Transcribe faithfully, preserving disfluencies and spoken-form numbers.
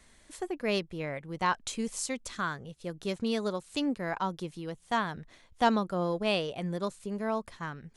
For the graybeard, without tooths or tongue, if you'll give me a little finger, I'll give you a thumb. Thumb'll go away, and little finger'll come.